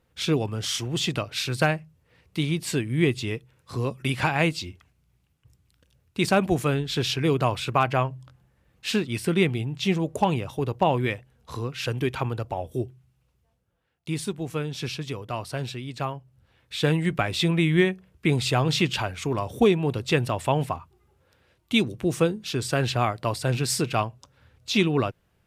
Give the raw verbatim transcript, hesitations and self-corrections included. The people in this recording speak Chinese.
是我们熟悉的十灾、第一次逾越节和离开埃及。第三部分是十六到十八章，是以色列民进入旷野后的抱怨和神对他们的保护。第四部分是十九到三十一章，神与百姓立约，并详细阐述了会幕的建造方法。第五部分是三十二到三十四章，记录了